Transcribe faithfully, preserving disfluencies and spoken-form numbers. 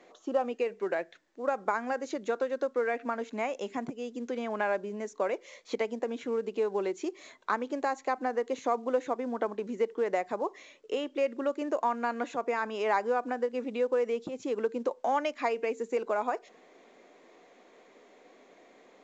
সিরামিকের product পুরা বাংলাদেশের যত যত প্রোডাক্ট মানুষ নেয় এখান থেকেই কিন্তু নিয়ে ওনারা বিজনেস করে, সেটা কিন্তু আমি শুরুর দিকেও বলেছি। আমি কিন্তু আজকে আপনাদেরকে সবগুলো শপই মোটামুটি ভিজিট করে দেখাবো। এই প্লেটগুলো কিন্তু অন্যান্য শপে আমি এর আগেও আপনাদেরকে ভিডিও করে দেখিয়েছি, এগুলো কিন্তু অনেক হাই প্রাইসে সেল করা হয়।